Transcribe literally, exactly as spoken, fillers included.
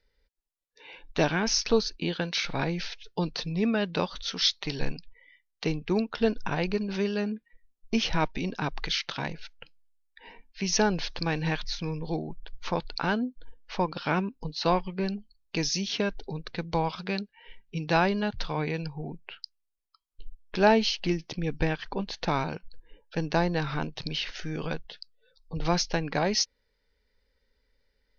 der rastlos irrend schweift und nimmer doch zu stillen, den dunklen Eigenwillen, ich hab ihn abgestreift. Wie sanft mein Herz nun ruht, fortan vor Gram und Sorgen, gesichert und geborgen in deiner treuen Hut. Gleich gilt mir Berg und Tal, wenn deine Hand mich führet, und was dein Geist